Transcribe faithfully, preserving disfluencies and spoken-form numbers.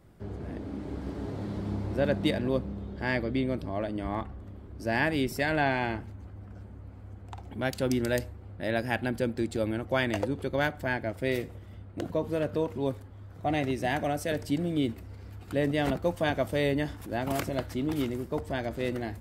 Đấy. Rất là tiện luôn. Hai quả pin con thỏ loại nhỏ. Giá thì sẽ là bác cho pin vào đây. Đây là hạt nam châm từ trường nó quay này, giúp cho các bác pha cà phê ngũ cốc rất là tốt luôn. Con này thì giá của nó sẽ là chín mươi nghìn. Lên cho em là cốc pha cà phê nhá. Giá của nó sẽ là chín mươi nghìn cái cốc pha cà phê như này.